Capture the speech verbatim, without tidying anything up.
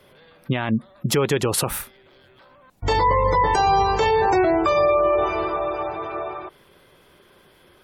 ഞാൻ ജോജോ ജോസഫ്.